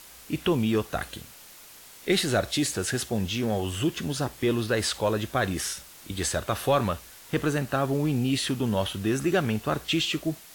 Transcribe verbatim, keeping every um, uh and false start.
Hitomi Otake. Estes artistas respondiam aos últimos apelos da escola de Paris e, de certa forma, representavam o início do nosso desligamento artístico